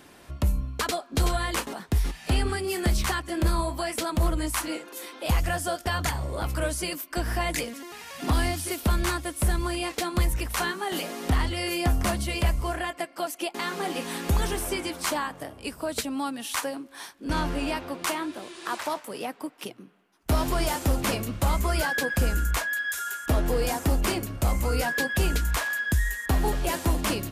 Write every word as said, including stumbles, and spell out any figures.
Або Дуа Ліпа. І мені начхати на увесь гламурний світ. Я красотка Белла в кросівках ходить. Мої всі фанати – це моя Каменських фемелі. Талію я хочу, як у Ретаковській Емелі. Ми ж всі дівчата і хочемо між тим. Ноги як у Кендал, а попу як у Кім. Попу як у Кім, попу як у Кім. Попу як у Кім, попу як у Кім. Попу як у Кім.